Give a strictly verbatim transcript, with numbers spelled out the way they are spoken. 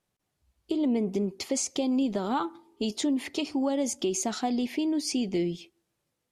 Ilmend n tfaska-nni dɣa, yettunefk-ak war azekka-s axalif-in usideg.